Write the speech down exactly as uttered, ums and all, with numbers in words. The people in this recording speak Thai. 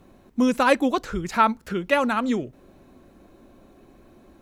มือซ้ายกูก็ถือชามถือแก้วน้ำอยู่